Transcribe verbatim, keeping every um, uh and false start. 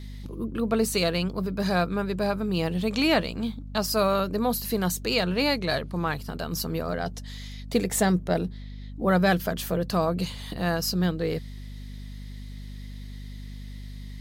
globalisering och vi behöver, men vi behöver mer reglering. Alltså det måste finnas spelregler på marknaden som gör att till exempel våra välfärdsföretag eh, som ändå är